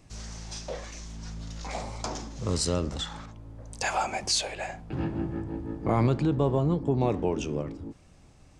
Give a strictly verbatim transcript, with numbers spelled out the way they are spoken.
Özeldir. Devam et, söyle. Rahmetli babanın kumar borcu vardı.